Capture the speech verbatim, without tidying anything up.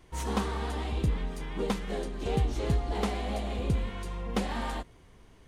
Time with the